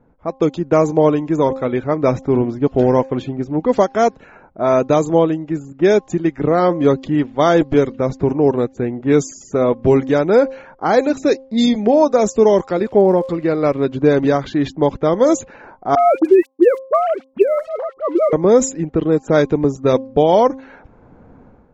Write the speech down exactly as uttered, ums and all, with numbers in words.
hattoki dazmolingiz orqali ham dasturimizga qo'ng'iroq qilishingiz mumkin. Faqat dazmolingizga Telegram yoki Viber dasturini o'rnatsangiz bo'lgani. Ayniqsa Imo dasturi orqali qo'ng'iroq qilganlarni juda ham yaxshi eshitmoqdamiz. Internet saytimizda bor.